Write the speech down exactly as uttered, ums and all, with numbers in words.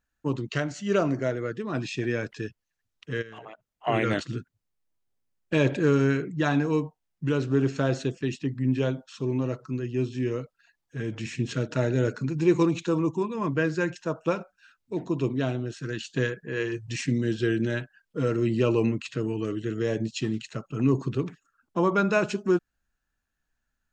Anladım. Kendisi İranlı galiba değil mi Ali Şeriatı? Eee, öyle Aynen. hatırlı Evet, eee, yani o biraz böyle felsefe, işte güncel sorunlar hakkında yazıyor, eee, düşünsel tarihler hakkında. Direkt onun kitabını okumadım ama benzer kitaplar okudum. Yani mesela işte eee, düşünme üzerine Irving Yalom'un kitabı olabilir veya Nietzsche'nin kitaplarını okudum. Ama ben daha çok böyle